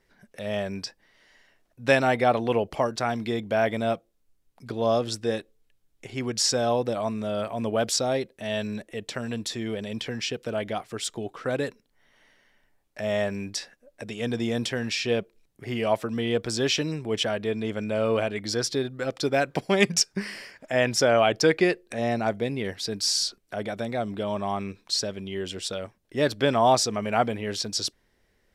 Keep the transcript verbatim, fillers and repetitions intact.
And then I got a little part-time gig bagging up gloves that he would sell that on the on the website, and it turned into an internship that I got for school credit. And at the end of the internship, he offered me a position, which I didn't even know had existed up to that point. And so I took it, and I've been here since, I think I'm going on seven years or so. Yeah, it's been awesome. I mean, I've been here since